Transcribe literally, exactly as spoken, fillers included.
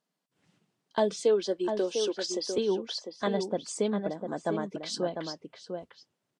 Els seus editors successius han estat sempre matemàtics suecs.